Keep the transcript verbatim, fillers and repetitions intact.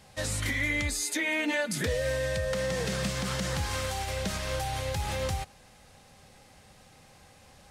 К истине дверь.